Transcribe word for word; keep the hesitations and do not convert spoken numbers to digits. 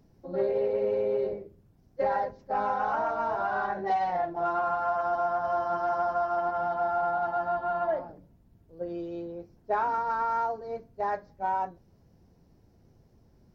Листячка нема, листя, листячка